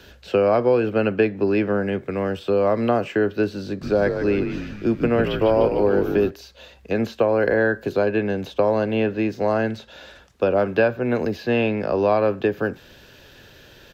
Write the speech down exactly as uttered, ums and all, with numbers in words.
So I've always been a big believer in Uponor, so I'm not sure if this is exactly, exactly Uponor's fault or if it's installer error, because I didn't install any of these lines. But I'm definitely seeing a lot of different